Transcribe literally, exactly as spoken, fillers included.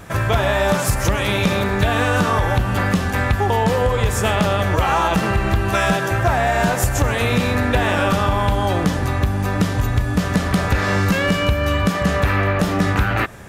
Fast train down. Oh yes, I'm riding that fast train down.